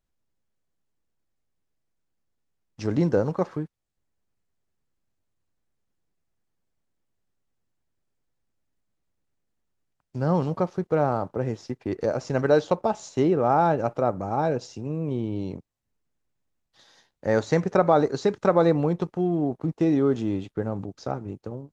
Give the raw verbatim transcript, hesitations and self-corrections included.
De Olinda? Eu nunca fui. Não, eu nunca fui pra, pra Recife. É, assim, na verdade, eu só passei lá a trabalho, assim, e é, eu sempre trabalhei, eu sempre trabalhei muito pro, pro interior de, de Pernambuco, sabe? Então,